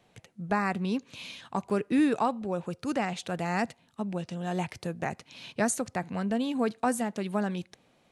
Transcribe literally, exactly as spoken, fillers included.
bármi, akkor ő abból, hogy tudást ad át, abból tanul a legtöbbet. Ja, azt szokták mondani, hogy azáltal, hogy valamit